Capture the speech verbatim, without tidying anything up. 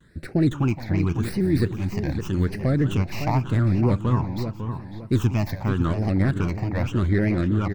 twenty twenty-three was a series of incidents in which fighter jets shot down U F Os. These events occurred not long after the congressional hearing on U F